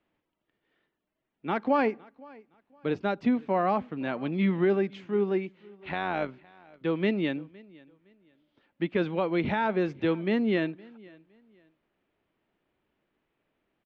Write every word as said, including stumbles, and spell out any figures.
Not quite, but it's not too far off from that when you really, truly have dominion. Because what we have is dominion